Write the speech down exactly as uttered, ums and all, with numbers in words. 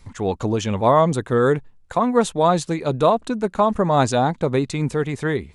actual collision of arms occurred, Congress wisely adopted the Compromise Act of eighteen thirty-three.